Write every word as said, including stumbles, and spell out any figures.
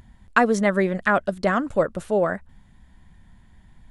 I was never even out of Downport before.